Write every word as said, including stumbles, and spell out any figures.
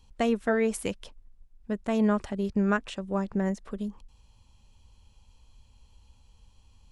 They very sick, but they not had eaten much of white man's pudding.